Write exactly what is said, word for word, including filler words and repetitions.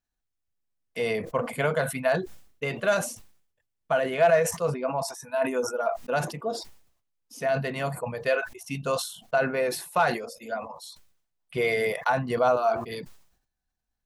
eh, porque creo que al final, detrás, para llegar a estos, digamos, escenarios dra- drásticos, se han tenido que cometer distintos, tal vez, fallos, digamos, que han llevado a que